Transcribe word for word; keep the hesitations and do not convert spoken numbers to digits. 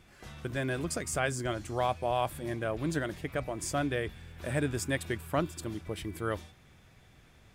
But then it looks like size is going to drop off, and uh, winds are going to kick up on Sunday ahead of this next big front that's going to be pushing through.